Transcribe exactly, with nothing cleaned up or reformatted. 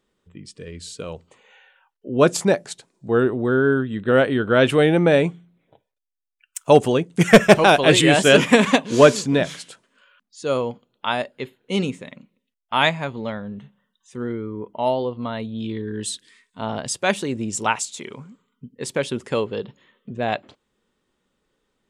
these days. So what's next? Where where you gra- you're graduating in May, hopefully, hopefully as you yes. said. What's next? So I, if anything, I have learned through all of my years, uh, especially these last two, especially with COVID, that